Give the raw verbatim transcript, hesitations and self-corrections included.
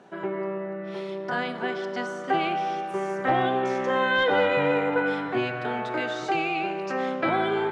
Dein Recht des Lichts und der Liebe lebt und geschieht.